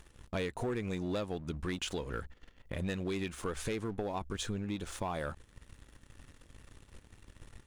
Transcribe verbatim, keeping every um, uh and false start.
I accordingly leveled the breech loader, and then waited for a favorable opportunity to fire.